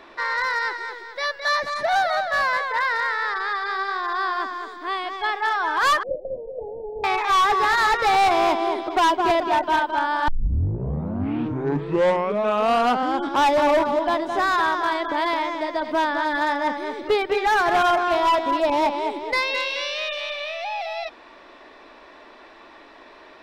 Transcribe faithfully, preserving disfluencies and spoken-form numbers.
आयो कर सामय बहन दफन बीबी रो रो के आदिए नहीं